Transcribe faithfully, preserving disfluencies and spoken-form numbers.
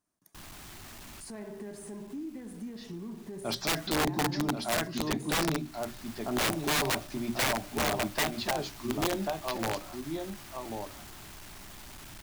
Es tracta d'un conjunt arquitectònic en el qual l'activitat i l'habitatge es produïen alhora.